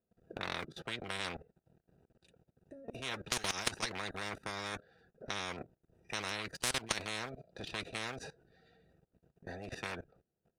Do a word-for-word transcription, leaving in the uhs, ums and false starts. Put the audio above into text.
Uh, sweet man. He had blue eyes like my grandfather, um, and I extended my hand to shake hands, and he said,